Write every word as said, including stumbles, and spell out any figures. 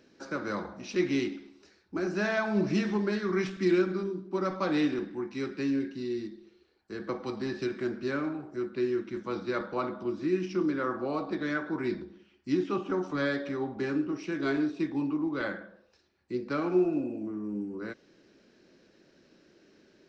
Cascavel e cheguei. Mas é um vivo meio respirando por aparelho, porque eu tenho que, é, para poder ser campeão, eu tenho que fazer a pole position, melhor volta e ganhar a corrida. Isso o seu Fleck ou o Bento chegar em segundo lugar. Então,